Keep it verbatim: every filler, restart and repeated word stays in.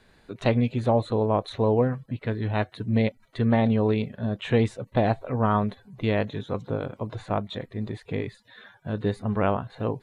the technique is also a lot slower because you have to ma to manually uh, trace a path around the edges of the of the subject, in this case uh, this umbrella. So